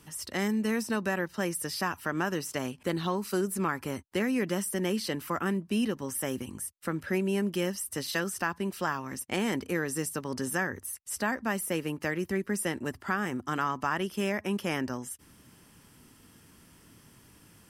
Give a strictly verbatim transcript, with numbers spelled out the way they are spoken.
And there's no better place to shop for Mother's Day than Whole Foods Market. They're your destination for unbeatable savings, from premium gifts to show-stopping flowers and irresistible desserts. Start by saving thirty-three percent with Prime on all body care and candles.